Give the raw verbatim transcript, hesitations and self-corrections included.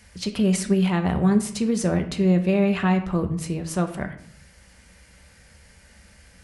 in such a case we have at once to resort to a very high potency of sulfur.